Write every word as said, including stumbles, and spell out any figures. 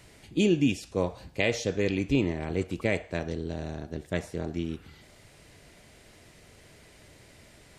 Il disco che esce per l'Itinera, l'etichetta del, del Festival di